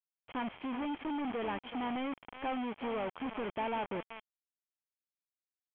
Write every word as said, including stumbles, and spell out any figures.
सानस्रिजों सोमोन्दो लाखिनानै गावनि जिउआव खैफोद दालाबोथ।